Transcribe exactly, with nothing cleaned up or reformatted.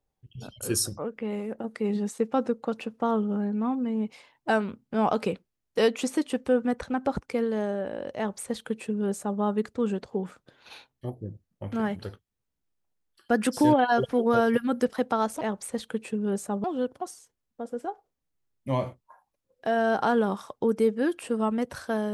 C'est ça. Ok, ok, je sais pas de quoi tu parles vraiment, mais euh, non, ok. Euh, tu sais, tu peux mettre n'importe quelle euh, herbe sèche que tu veux, ça va avec tout, je trouve. Ok, ok, Ouais. d'accord. Bah, du coup, C'est euh, pour euh, le mode de préparation, herbe sèche que tu veux savoir, je pense. Bah, c'est ça? ouais. Euh, alors, au début, tu vas mettre euh,